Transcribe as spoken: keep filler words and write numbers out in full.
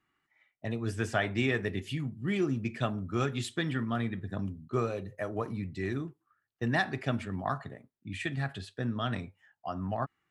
And it was this idea that if you really become good, you spend your money to become good at what you do, then that becomes your marketing. You shouldn't have to spend money on marketing